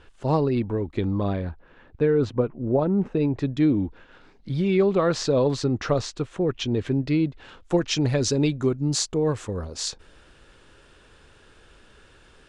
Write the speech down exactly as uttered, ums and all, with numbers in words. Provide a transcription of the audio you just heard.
"Folly," broke in Maia. "There is but one thing to do. Yield ourselves and trust to fortune, if indeed fortune has any good in store for us."